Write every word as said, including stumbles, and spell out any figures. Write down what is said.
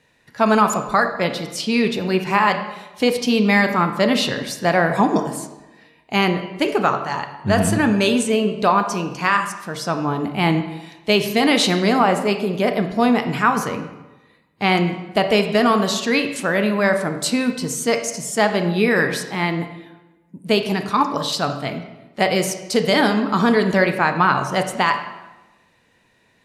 Coming off a park bench, it's huge. And we've had fifteen marathon finishers that are homeless. And think about that. That's mm-hmm. an amazing, daunting task for someone. And they finish and realize they can get employment and housing, and that they've been on the street for anywhere from two to six to seven years, and they can accomplish something that is to them one hundred thirty-five miles. That's that